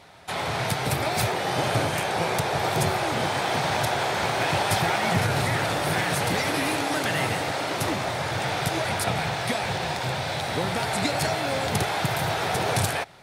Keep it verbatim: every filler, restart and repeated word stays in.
We're about to get another one.